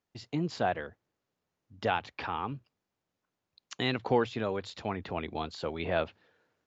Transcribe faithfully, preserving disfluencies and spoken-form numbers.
insider dot com. And of course, you know, it's twenty twenty-one, so we have